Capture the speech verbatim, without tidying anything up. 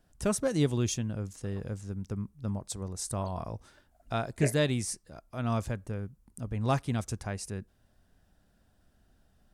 Tell us about the evolution of the of the the, the mozzarella style, because uh, yeah. that is, and I've had the I've been lucky enough to taste it.